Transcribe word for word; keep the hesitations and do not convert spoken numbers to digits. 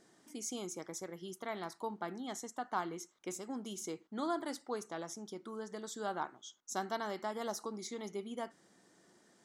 eficiencia que se registra en las compañías estatales que, según dice, no dan respuesta a las inquietudes de los ciudadanos. Santana detalla las condiciones de vida